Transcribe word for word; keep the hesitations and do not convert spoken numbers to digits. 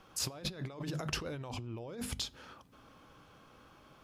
zweite ja, glaube ich, aktuell noch läuft.